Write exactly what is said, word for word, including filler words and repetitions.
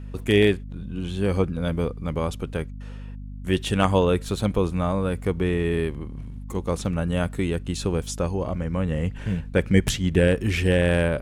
holky, že hodně, nebo, nebo aspoň tak většina holek, co jsem poznal, jakoby koukal jsem na nějaký, jaký jsou ve vztahu a mimo něj, hmm. tak mi přijde, že